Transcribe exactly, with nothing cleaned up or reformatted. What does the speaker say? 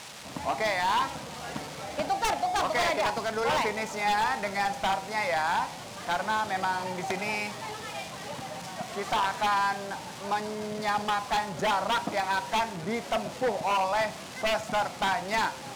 Oke ya. Ditukar, tukar, Oke, tukar kita aja. tukar dulu Boleh. finishnya dengan startnya ya. Karena memang di sini kita akan menyamakan jarak yang akan ditempuh oleh pesertanya.